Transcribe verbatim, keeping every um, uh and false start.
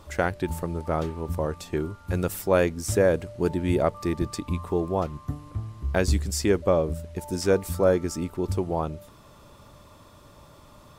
subtracted from the value of R two, and the flag Z would be updated to equal one. As you can see above, if the Z flag is equal to one,